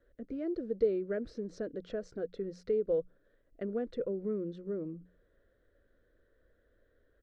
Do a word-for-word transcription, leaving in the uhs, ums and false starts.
At the end of the day, Remsen sent the chestnut to his stable and went to Orun's room.